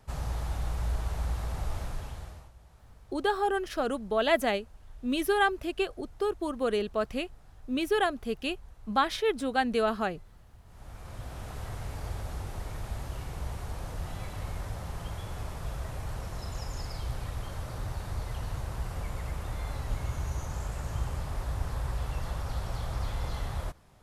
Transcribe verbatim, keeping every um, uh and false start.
উদাহরণস্বরূপ বলা যায়, মিজোরাম থেকে উত্তর পূর্ব রেলপথে মিজোরাম থেকে বাঁশের জোগান দেওয়া হয়।